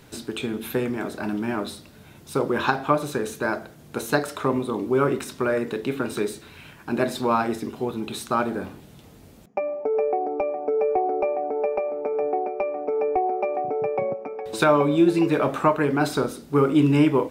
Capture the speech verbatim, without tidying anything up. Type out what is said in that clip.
between females and males. So we hypothesize that the sex chromosome will explain the differences, and that is why it's important to study them. So using the appropriate methods will enable